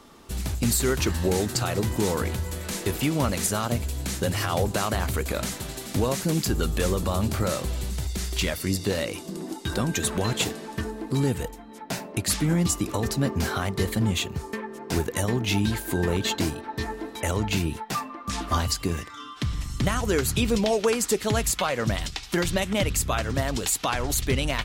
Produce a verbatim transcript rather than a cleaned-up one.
In search of world-titled glory. If you want exotic, then how about Africa? Welcome to the Billabong Pro. Jeffreys Bay. Don't just watch it, live it. Experience the ultimate in high definition with L G Full H D. L G. Life's good. Now there's even more ways to collect Spider-Man. There's Magnetic Spider-Man with spiral spinning action.